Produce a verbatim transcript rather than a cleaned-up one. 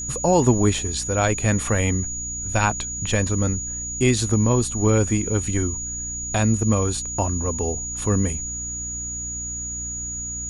Of all the wishes that I can frame, that, gentlemen, is the most worthy of you, and the most honorable for me.